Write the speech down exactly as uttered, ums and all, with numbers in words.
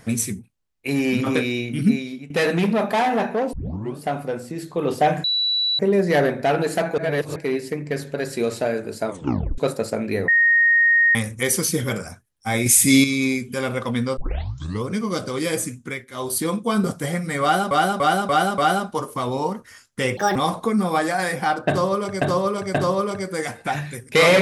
Buenísimo. Y, no te... y, y termino acá en la costa, San Francisco, Los Ángeles, y aventarme esa cosa que dicen que es preciosa desde San Francisco hasta San Diego. Eso sí es verdad. Ahí sí te la recomiendo. Lo único que te voy a decir, precaución cuando estés en Nevada, Nevada, Nevada, Nevada, Nevada, por favor, te conozco, no vayas a dejar todo lo que, todo lo que, todo lo que te gastaste. ¿Qué?